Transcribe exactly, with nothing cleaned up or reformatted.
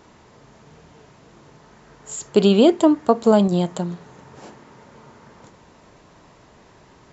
с приветом по планетам